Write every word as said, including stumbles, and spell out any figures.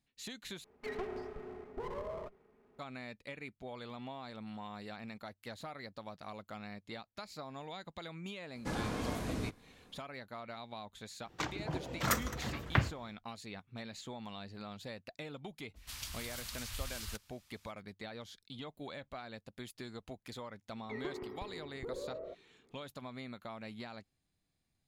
Syksyssä alkaneet eri puolilla maailmaa ja ennen kaikkea sarjat ovat alkaneet. Ja tässä on ollut aika paljon mielenkiintoa heti sarjakauden avauksessa. Tietysti yksi isoin asia meille suomalaisille on se, että El Buki on järjestänyt todelliset pukkipartit. Ja jos joku epäilee, että pystyykö pukki suorittamaan myöskin Valioliigassa loistavan viime kauden jälkeen,